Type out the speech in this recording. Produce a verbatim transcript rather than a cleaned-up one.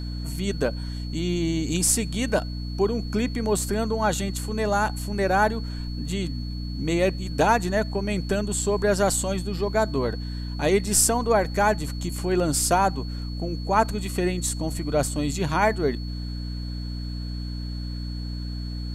vida. E em seguida, por um clipe mostrando um agente funerário de meia idade, né, comentando sobre as ações do jogador. A edição do arcade, que foi lançado com quatro diferentes configurações de hardware,